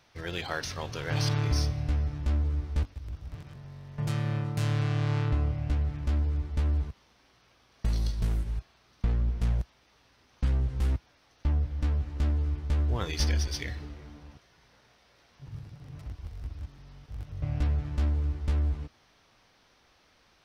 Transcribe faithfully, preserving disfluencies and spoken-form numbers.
really hard for all the recipes. One of these guys is here.